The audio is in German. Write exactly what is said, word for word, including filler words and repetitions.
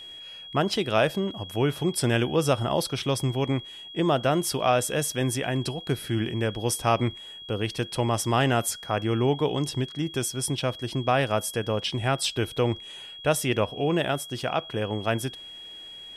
Manche greifen, obwohl funktionelle Ursachen ausgeschlossen wurden, immer dann zu A S S, wenn sie ein Druckgefühl in der Brust haben, berichtet Thomas Meinertz, Kardiologe und Mitglied des wissenschaftlichen Beirats der Deutschen Herzstiftung. Das jedoch ohne ärztliche Abklärung rein